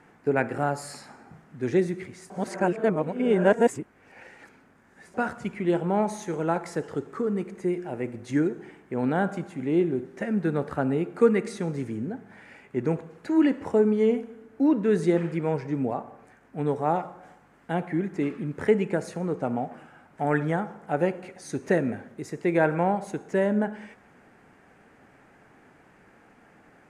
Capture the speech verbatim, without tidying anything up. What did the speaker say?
de la grâce de Jésus-Christ. Particulièrement sur l'axe être connecté avec Dieu, et on a intitulé le thème de notre année « Connexion divine ». Et donc tous les premiers ou deuxièmes dimanches du mois, on aura un culte et une prédication notamment en lien avec ce thème. Et c'est également ce thème